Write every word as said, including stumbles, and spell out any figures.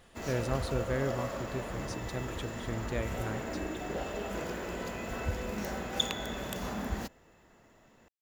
There is also a very remarkable difference in temperature between day and night.